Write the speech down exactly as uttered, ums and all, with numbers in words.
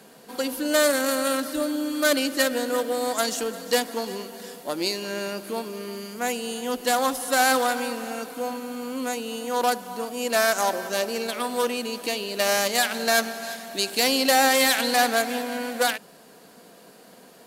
طفلا ثم لتبلغوا أشدكم ومنكم من يتوفى ومنكم من يرد إلى أرذل العمر لكي لا يعلم لكي لا يعلم من بعد